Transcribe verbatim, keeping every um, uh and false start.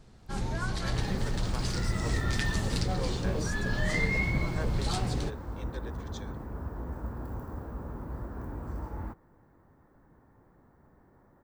have been cited in the literature.